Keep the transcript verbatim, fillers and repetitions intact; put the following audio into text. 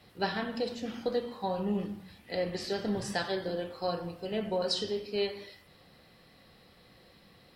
و همین که چون خود کانون به صورت مستقل داره کار میکنه باعث شده که